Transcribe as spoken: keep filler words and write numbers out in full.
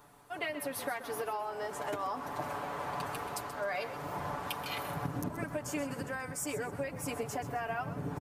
No dents or scratches at all on this at all. All right. We're gonna put you into the driver's seat real quick so you can check that out.